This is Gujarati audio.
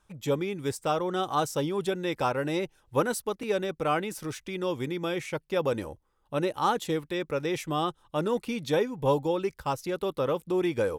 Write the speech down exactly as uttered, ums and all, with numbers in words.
જમીન વિસ્તારોના આ સંયોજનને કારણે વનસ્પતિ અને પ્રાણીસૃષ્ટિનો વિનિમય શક્ય બન્યો અને આ છેવટે પ્રદેશમાં અનોખી જૈવભૌગોલિક ખાસિયતો તરફ દોરી ગયો.